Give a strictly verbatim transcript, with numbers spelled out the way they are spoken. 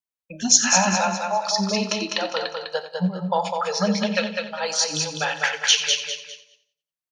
This has approximately doubled the number of presently recognized new band chips.